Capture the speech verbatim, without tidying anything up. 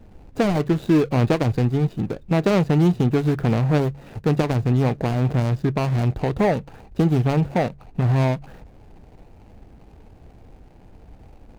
再来就是嗯交感神经型的，那交感神经型就是可能会跟交感神经有关，可能是包含头痛、肩颈酸痛，然后